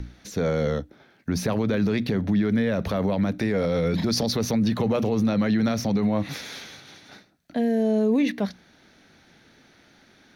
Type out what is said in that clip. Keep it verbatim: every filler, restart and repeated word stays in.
Euh, le cerveau d'Aldric bouillonnait après avoir maté euh, deux cent soixante-dix combats de Rose Namajunas en deux mois. Euh, oui, je pars.